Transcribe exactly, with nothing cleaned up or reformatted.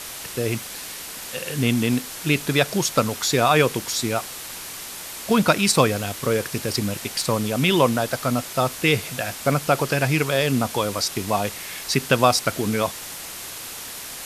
niin, niin liittyviä kustannuksia, ajoituksia. Kuinka isoja nämä projektit esimerkiksi on ja milloin näitä kannattaa tehdä? Kannattaako tehdä hirveän ennakoivasti vai sitten vasta kun jo